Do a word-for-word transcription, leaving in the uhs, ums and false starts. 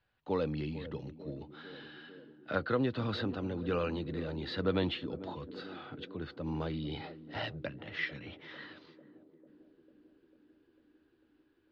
kolem jejich domků. A kromě toho jsem tam neudělal nikdy ani sebemenší obchod, ačkoliv tam mají hebrdešery.